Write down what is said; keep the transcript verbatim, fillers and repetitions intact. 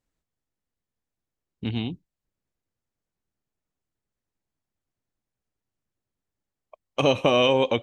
Ujú. Oh,